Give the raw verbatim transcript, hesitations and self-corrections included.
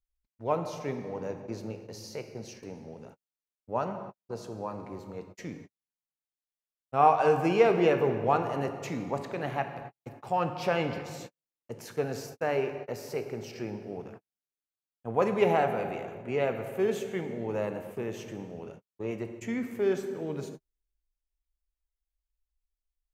one stream order gives me a second stream order. one plus a one gives me a two. Now over here we have a one and a two. What's going to happen? It can't change this. It's going to stay a second stream order. Now what do we have over here? We have a first stream order and a first stream order, where the two first orders